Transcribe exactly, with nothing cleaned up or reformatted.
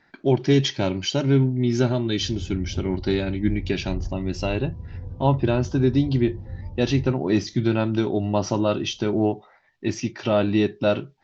ortaya çıkarmışlar ve bu mizah anlayışını sürmüşler ortaya, yani günlük yaşantıdan vesaire. Ama Prens'te dediğin gibi gerçekten o eski dönemde o masalar, işte o eski kraliyetler,